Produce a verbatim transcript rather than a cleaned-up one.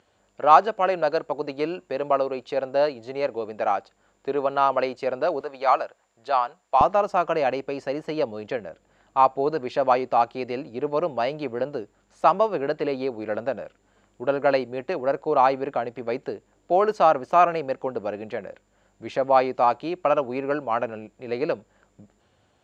ராஜபாளையம் நகர் பகுதியில் பெரும்பாலூரைச் சேர்ந்த இன்ஜினியர் கோவிந்தராஜ், திருவண்ணாமலையைச் சேர்ந்த உதவியாளர் ஜான் பாதாள சாக்கடை அடைப்பை சரி செய்ய முயன்றனர். அப்போது விஷவாயு தாக்கியதில் இருவரும் மயங்கி விழுந்து சம்பவ இடத்திலேயே உயிரிழந்தனர். உடல்களை மீட்டு உடற்கூறு ஆய்விற்கு அனுப்பி வைத்து போலீசார் விசாரணை மேற்கொண்டு வருகின்றனர். விஷவாயு தாக்கி பலர் உயிர்கள் மாண்ட நிலையிலும்